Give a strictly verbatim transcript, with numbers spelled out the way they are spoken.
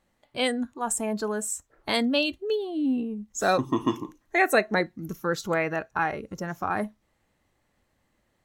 in Los Angeles and made me. So I think that's like my the first way that I identify.